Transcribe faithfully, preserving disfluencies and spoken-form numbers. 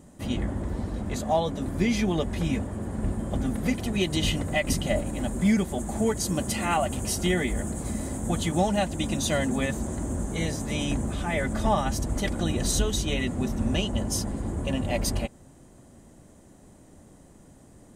here is all of the visual appeal of the Victory Edition X K in a beautiful quartz metallic exterior. What you won't have to be concerned with is the higher cost typically associated with the maintenance in an X K.